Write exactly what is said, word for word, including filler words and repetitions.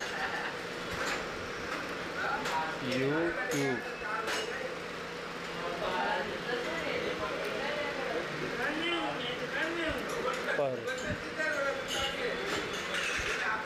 YouTube. पर